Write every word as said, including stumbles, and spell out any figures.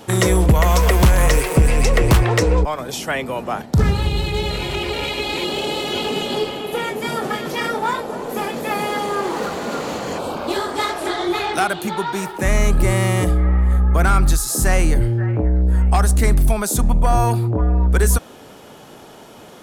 You walked away. Hold on, this train going by. A lot of people be thinking, but I'm just a sayer. Artists can't perform at Super Bowl, but it's a